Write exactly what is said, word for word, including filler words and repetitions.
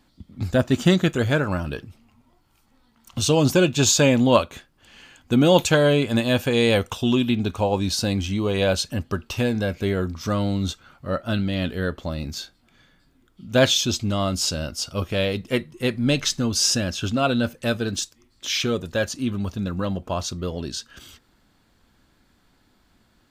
that they can't get their head around it. So instead of just saying, look, the military and the F A A are colluding to call these things U A S and pretend that they are drones or unmanned airplanes, that's just nonsense, okay? It, it, it makes no sense. There's not enough evidence to show that that's even within the realm of possibilities.